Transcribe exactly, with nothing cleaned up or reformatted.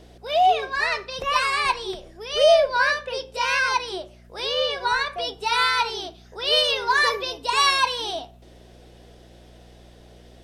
We want Big Daddy! We want Big Daddy! We want Big Daddy! We want Big Daddy!